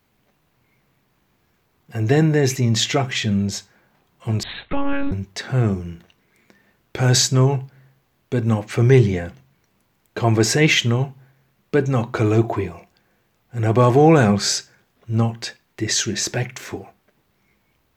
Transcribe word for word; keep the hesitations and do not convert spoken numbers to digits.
And then there's the instructions on style and tone. Personal, but not familiar. Conversational, but not colloquial. And above all else, not disrespectful.